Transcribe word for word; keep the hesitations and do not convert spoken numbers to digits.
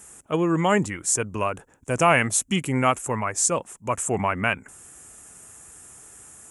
I will remind you, said Blood, that I am speaking not for myself, but for my men.